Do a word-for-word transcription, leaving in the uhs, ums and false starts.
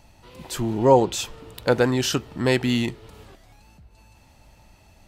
to road, uh, then you should maybe